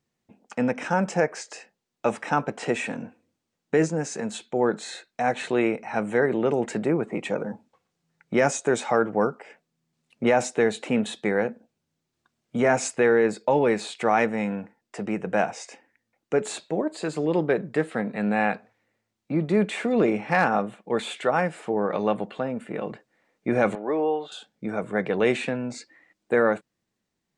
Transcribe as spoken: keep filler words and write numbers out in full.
in the context of competition, business and sports actually have very little to do with each other. Yes, there's hard work. Yes, there's team spirit. Yes, there is always striving to be the best. But sports is a little bit different in that you do truly have or strive for a level playing field. You have rules, you have regulations, there are